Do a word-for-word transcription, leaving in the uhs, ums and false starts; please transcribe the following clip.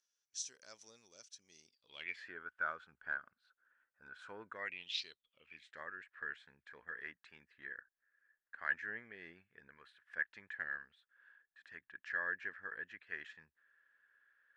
Mister Evelyn left to me a legacy of a thousand pounds and the sole guardianship of his daughter's person till her eighteenth year, conjuring me, in the most affecting terms, to take the charge of her education